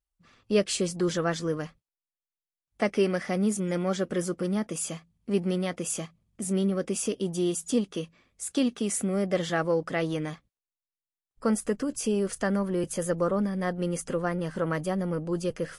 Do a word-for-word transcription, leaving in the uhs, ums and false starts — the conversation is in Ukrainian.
Як щось дуже важливе. Такий механізм не може призупинятися, відмінятися, змінюватися і діє стільки, скільки існує держава Україна. Конституцією встановлюється заборона на адміністрування громадянами будь-яких